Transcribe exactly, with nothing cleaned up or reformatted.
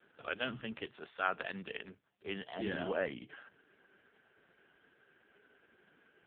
I don't think it's a sad ending in any yeah. way.